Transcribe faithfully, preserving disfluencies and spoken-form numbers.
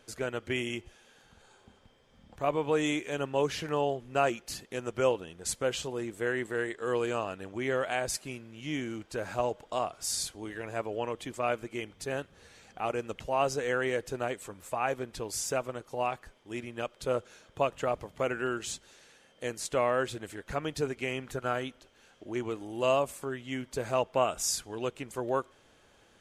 is going to be probably an emotional night in the building, especially very, very early on. And we are asking you to help us. We're going to have a one oh two point five The Game tent out in the plaza area tonight from five until seven o'clock, leading up to puck drop of Predators and Stars. And if you're coming to the game tonight, we would love for you to help us. We're looking for work.